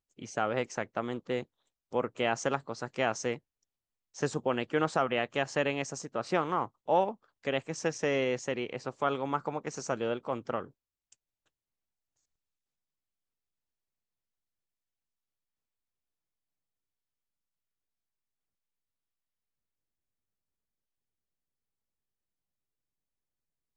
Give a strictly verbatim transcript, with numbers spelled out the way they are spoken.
y sabes exactamente por qué hace las cosas que hace, se supone que uno sabría qué hacer en esa situación, ¿no? ¿O crees que se, se, sería, eso fue algo más como que se salió del control?